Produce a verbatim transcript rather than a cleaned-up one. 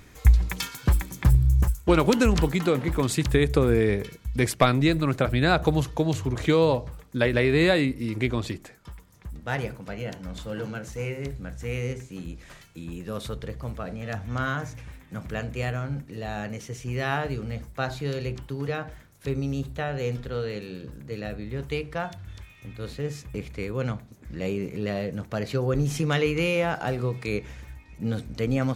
Bueno, cuéntenos un poquito en qué consiste esto de, de Expandiendo Nuestras Miradas, cómo, cómo surgió la, la idea y, y en qué consiste. Varias compañeras, no solo Mercedes, Mercedes y, y dos o tres compañeras más nos plantearon la necesidad de un espacio de lectura feminista dentro del, de la biblioteca. Entonces, este, bueno, la, la, nos pareció buenísima la idea, algo que nos, teníamos